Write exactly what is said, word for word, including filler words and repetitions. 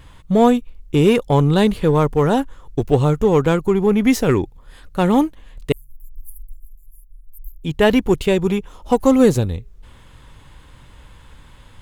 মই এই অনলাইন সেৱাৰ পৰা উপহাৰটো অৰ্ডাৰ কৰিব নিবিচাৰোঁ কাৰণ তেওঁলোকে ইটা দি পঠিয়ায় বুলি সকলোৱে জানে।